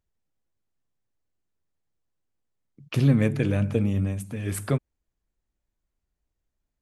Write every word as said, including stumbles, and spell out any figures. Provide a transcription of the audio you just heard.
¿Qué le mete el Anthony en este? Es como